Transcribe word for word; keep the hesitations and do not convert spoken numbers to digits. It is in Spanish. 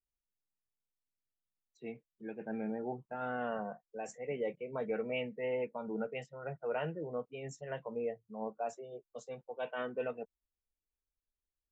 Sí, lo que también me gusta la serie, ya que mayormente cuando uno piensa en un restaurante, uno piensa en la comida, no casi no se enfoca tanto en lo que